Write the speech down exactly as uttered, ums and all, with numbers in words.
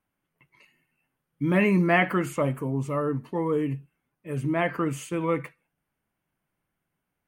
Many macrocycles are employed as macrocyclic